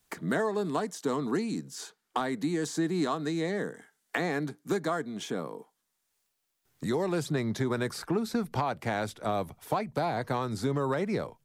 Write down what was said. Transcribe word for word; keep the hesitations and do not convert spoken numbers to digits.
Marilyn Lightstone reads, Idea City on the Air, and The Garden Show. You're listening to an exclusive podcast of Fight Back on Zoomer Radio.